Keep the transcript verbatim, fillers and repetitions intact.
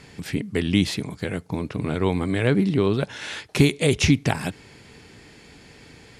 un film bellissimo che racconta una Roma meravigliosa, che è citato